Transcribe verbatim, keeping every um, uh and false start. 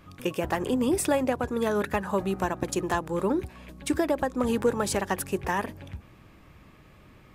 Kegiatan ini selain dapat menyalurkan hobi para pecinta burung, juga dapat menghibur masyarakat sekitar